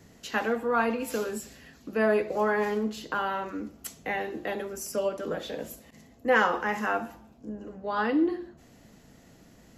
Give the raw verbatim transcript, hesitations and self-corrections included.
cheddar variety, so it was very orange, um, and, and it was so delicious. Now I have one